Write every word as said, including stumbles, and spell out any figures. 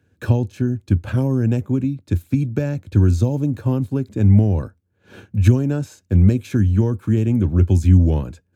culture, to power and equity, to feedback, to resolving conflict, and more. Join us and make sure you're creating the ripples you want.